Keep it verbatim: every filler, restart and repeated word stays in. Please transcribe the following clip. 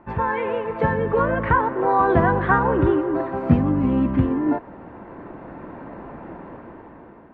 尽管給我倆考驗。